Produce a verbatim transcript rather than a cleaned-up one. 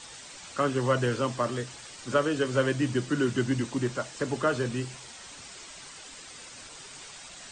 Quand je vois des gens parler, vous savez, je vous avais dit depuis le début du coup d'État. C'est pourquoi j'ai dit,